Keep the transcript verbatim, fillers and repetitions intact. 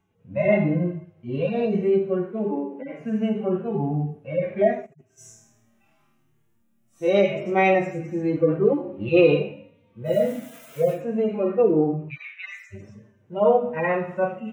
then A is equal to x is equal to A plus six. Say x minus six is equal to A, then x is equal to A plus six. Now I am substituting